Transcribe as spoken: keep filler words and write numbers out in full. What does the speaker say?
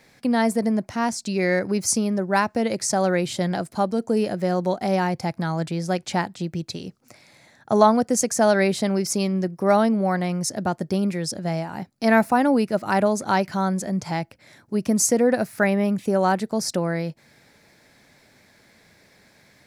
Recognize that in the past year, we've seen the rapid acceleration of publicly available A I technologies like ChatGPT. Along with this acceleration, we've seen the growing warnings about the dangers of A I. In our final week of Idols, Icons, and Tech, we considered a framing theological story